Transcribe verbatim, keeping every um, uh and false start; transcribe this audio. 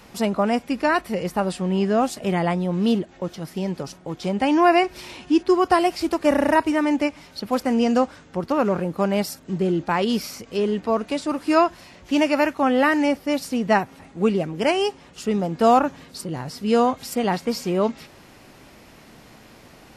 En Connecticut, Estados Unidos, era el año mil ochocientos ochenta y nueve y tuvo tal éxito que rápidamente se fue extendiendo por todos los rincones del país. El por qué surgió tiene que ver con la necesidad. William Gray, su inventor, se las vio, se las deseó